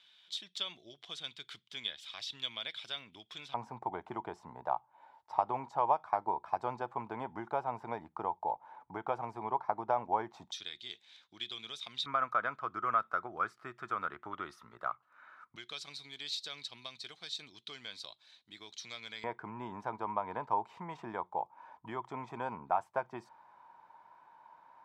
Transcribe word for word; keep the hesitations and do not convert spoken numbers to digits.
칠 점 오 퍼센트 급등해 사십 년 만에 가장 높은 상승폭을 기록했습니다. 자동차와 가구, 가전제품 등의 물가 상승을 이끌었고 물가 상승으로 가구당 월 지출액이 우리 돈으로 삼십만 원가량 더 늘어났다고 월스트리트 저널이 보도했습니다. 물가 상승률이 시장 전망치를 훨씬 웃돌면서 미국 중앙은행의 금리 인상 전망에는 더욱 힘이 실렸고 뉴욕 증시는 나스닥 지수